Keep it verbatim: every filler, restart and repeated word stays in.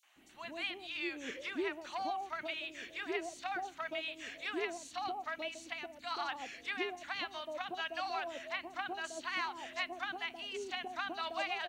Within you, you have called for me, you have searched for me, you have sought for me, saith God. You have traveled from the north and from the south and from the east and from the west.